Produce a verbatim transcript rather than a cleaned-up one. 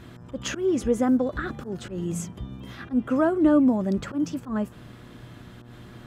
The trees resemble apple trees and grow no more than twenty-five